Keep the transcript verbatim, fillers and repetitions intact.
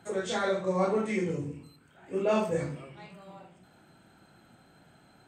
For the child of God, what do you do? You love them.